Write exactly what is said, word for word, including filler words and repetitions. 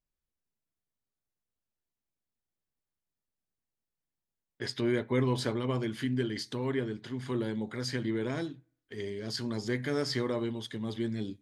Estoy de acuerdo, se hablaba del fin de la historia, del triunfo de la democracia liberal eh, hace unas décadas y ahora vemos que más bien el,